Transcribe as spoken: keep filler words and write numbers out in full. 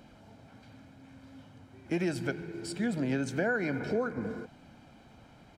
It is, excuse me, it is very important